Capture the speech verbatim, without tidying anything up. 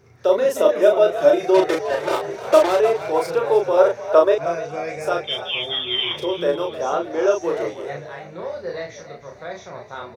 તમે સભ્યપદ ખરીદો તો તમારે કોષ્ટકો પર તમે તો તેનો ખ્યાલ મેળવવો જોઈએ.